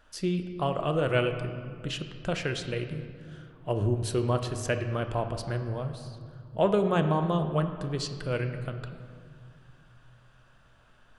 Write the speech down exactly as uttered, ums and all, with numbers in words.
See our other relative, Bishop Tusher's lady, of whom so much is said in my papa's memoirs, although my mamma went to visit her in the country.